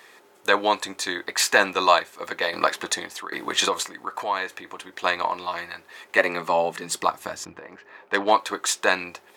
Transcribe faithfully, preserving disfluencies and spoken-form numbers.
they're wanting to extend the life of a game like Splatoon three, which is obviously requires people to be playing it online and getting involved in Splatfest and things. They want to extend